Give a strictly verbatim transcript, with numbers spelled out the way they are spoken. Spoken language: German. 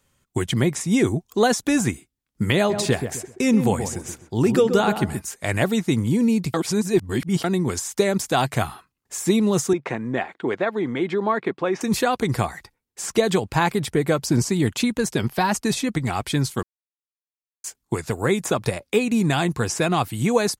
which makes you less busy. Mail checks, invoices, legal documents, and everything you need to be running with Stamps dot com. Seamlessly connect with every major marketplace and shopping cart. Schedule package pickups and see your cheapest and fastest shipping options for with rates up to eighty-nine percent off U S